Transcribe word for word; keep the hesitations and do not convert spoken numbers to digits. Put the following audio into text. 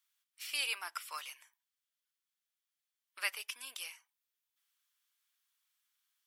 Фири Макфолин. В этой книге